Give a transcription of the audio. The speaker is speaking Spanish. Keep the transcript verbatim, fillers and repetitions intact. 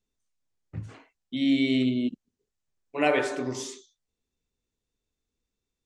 Y un avestruz.